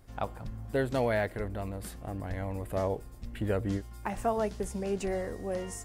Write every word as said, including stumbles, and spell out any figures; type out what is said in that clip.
outcome. There's no way I could have done this on my own without P W. I felt like this major was